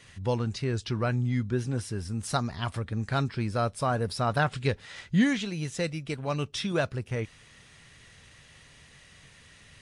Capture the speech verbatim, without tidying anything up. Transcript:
volunteers to run new businesses in some African countries outside of South Africa. Usually, he said he'd get one or two applications.